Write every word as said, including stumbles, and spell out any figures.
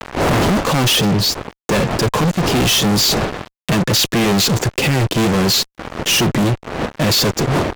He cautions that the qualifications and experience of the caregivers should be acceptable.